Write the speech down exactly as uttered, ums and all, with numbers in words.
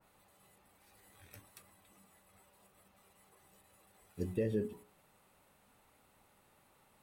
The desert